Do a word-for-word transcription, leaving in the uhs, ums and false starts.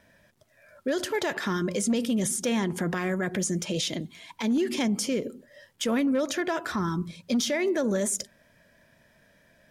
Realtor dot com is making a stand for buyer representation, and you can too. Join Realtor dot com in sharing the list